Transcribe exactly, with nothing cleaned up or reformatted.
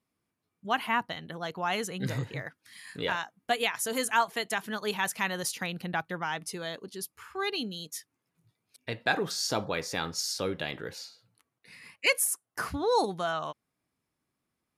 what happened? Like, why is Ingo here? yeah. Uh, but yeah, so his outfit definitely has kind of this train conductor vibe to it, which is pretty neat. A battle subway sounds so dangerous. It's cool, though.